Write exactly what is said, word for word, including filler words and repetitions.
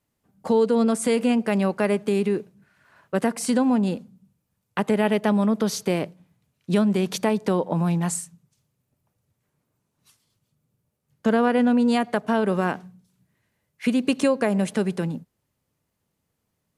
行動の制限下に置かれている私どもに当てられたものとして読んでいきたいと思います。囚われの身にあったパウロは、フィリピ教会の人々に、